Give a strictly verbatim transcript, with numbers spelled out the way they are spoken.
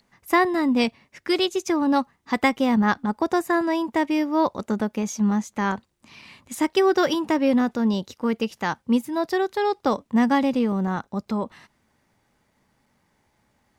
三男で副理事長の畠山誠さんのインタビューをお届けしました。で先ほどインタビューの後に聞こえてきた水のちょろちょろっと流れるような音、